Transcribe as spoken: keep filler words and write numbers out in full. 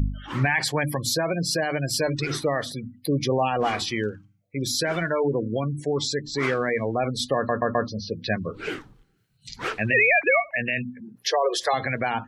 Max went from seven and seven and seventeen starts through, through July last year. He was seven and oh with a one point four six E R A and eleven starts in September. And then, and then Charlie was talking about